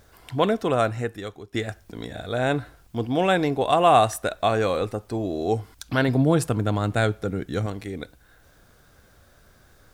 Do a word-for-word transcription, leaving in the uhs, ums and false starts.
Moni tulee aina heti joku tietty mieleen, mutta mulle ei niinku ala-asteajoilta tuu. Mä en niinku muista, mitä mä oon täyttänyt johonkin